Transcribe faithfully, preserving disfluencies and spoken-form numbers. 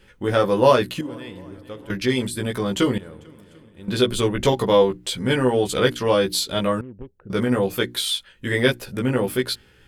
we have a live Q and A with Doctor James Di Nicolantonio. In this episode, we talk about minerals, electrolytes, and our new book, The Mineral Fix. You can get The Mineral Fix